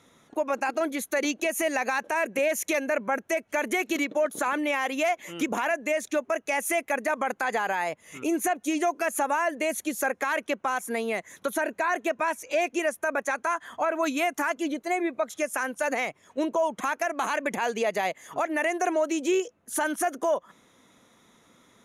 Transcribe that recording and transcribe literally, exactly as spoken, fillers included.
को बताता हूं, जिस तरीके से लगातार देश के अंदर बढ़ते कर्जे की रिपोर्ट सामने आ रही है कि भारत देश के ऊपर कैसे कर्जा बढ़ता जा रहा है, इन सब चीजों का सवाल देश की सरकार के पास नहीं है। तो सरकार के पास एक ही रास्ता बचा था और वो ये था कि जितने विपक्ष के सांसद हैं उनको उठाकर बाहर बिठा दिया जाए। और नरेंद्र मोदी जी संसद को